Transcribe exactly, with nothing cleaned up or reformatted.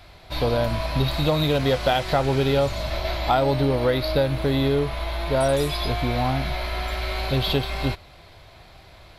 So then, this is only going to be a fast travel video. I will do a race then for you guys if you want. It's just...